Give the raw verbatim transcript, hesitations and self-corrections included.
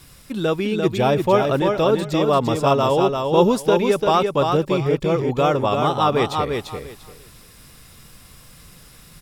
લવિંગ, જાયફળ અને તજ જેવા મસાલાઓ બહુસ્તરીય પાક પદ્ધતિ હેઠળ ઉગાડવામાં આવે છે.